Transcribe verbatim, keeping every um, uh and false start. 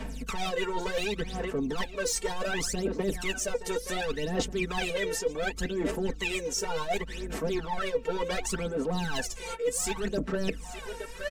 Crowd it'll lead from Black Moscato. Saint Beth gets up to third. Then Ashby Mayhem, some work to do, fourth the inside. Free Warrior, Born Maximum is last. It's Sigrid the Prep.